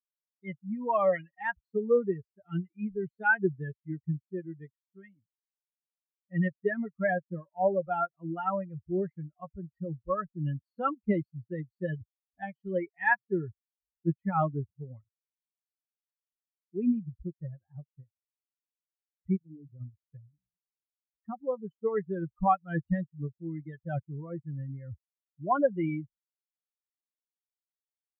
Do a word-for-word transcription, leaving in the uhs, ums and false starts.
If you are an absolutist on either side of this, you're considered extreme. And if Democrats are all about allowing abortion up until birth, and in some cases they've said actually after the child is born, we need to put that out there. People need to understand. A couple other stories that have caught my attention before we get Doctor Roizen in here. One of these